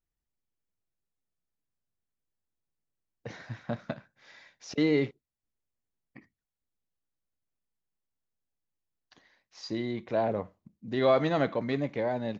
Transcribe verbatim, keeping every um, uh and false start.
Sí, sí, claro. Digo, a mí no me conviene que gane el